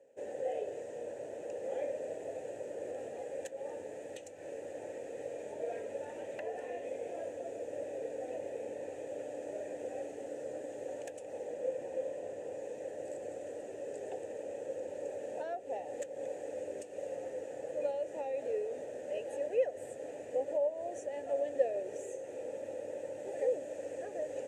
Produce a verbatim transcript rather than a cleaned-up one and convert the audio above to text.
The holes and the windows. Okay. Okay.